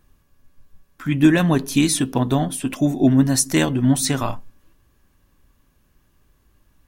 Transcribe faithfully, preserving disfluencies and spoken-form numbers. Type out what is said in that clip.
Plus de la moitié cependant se trouve au monastère de Montserrat.